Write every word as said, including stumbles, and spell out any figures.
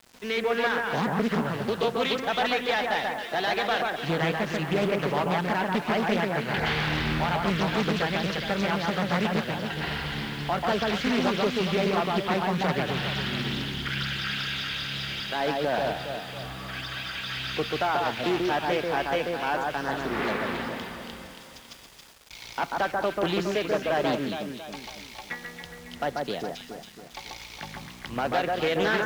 नहीं बोलना, बहुत बुरी खबर। तू तो बुरी खबर लेके आता है। चल आगे बढ़। ये राइटर सीबीआई के दबाव में आकर आपकी फाइल तैयार कर रहा है और अपनी नौकरी बचाने के चक्कर में आपसे गद्दारी करता है और कल किसी भी वक्त सीबीआई आपकी फाइल पहुंचा देगा। राइटर कुत्ता हड्डी खाते खाते घास खाना शुरू कर दिया। अब तक तो पुलिस से गद्दारी की, बच गया, मगर खेरना